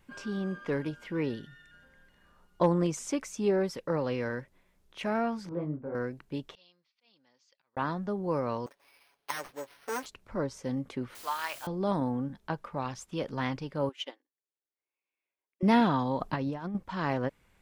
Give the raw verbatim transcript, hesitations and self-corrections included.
eighteen thirty-three. Only six years earlier, Charles Lindbergh became famous around the world as the first person to fly alone across the Atlantic Ocean. Now, a young pilot